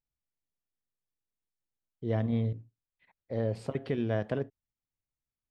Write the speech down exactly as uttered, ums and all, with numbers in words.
يعني آه، السايكل ثلاث